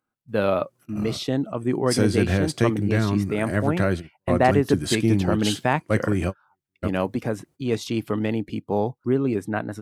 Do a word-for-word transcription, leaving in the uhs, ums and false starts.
the mission uh, of the organization it has from an E S G standpoint, and that is a big scheme, determining factor. Likely help. You know, because E S G for many people really is not necessarily